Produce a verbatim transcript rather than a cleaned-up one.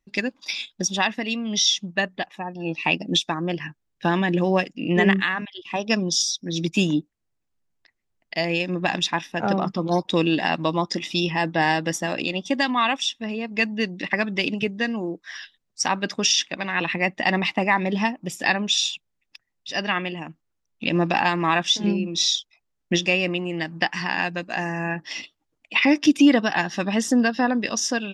كده. بس مش عارفة ليه مش ببدأ فعلا الحاجة، مش بعملها. فاهمة اللي هو ان انا مم. اعمل الحاجة مش مش بتيجي. آه، يا اما بقى مش عارفة تبقى اه. تماطل، آه، بماطل فيها ب- بس يعني كده ما اعرفش. فهي بجد حاجة بتضايقني جدا، وساعات بتخش كمان على حاجات انا محتاجة اعملها بس انا مش مش قادرة اعملها. يا اما بقى ما اعرفش ليه مم. مش مش جاية مني ان ابدأها. ببقى حاجات كتيرة بقى، فبحس ان ده فعلا بيأثر